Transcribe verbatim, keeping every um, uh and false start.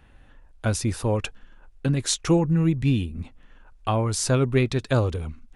as he thought, an extraordinary being, our celebrated elder,